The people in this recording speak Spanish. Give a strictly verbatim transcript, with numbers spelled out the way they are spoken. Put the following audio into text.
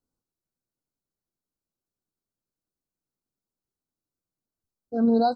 Pues mira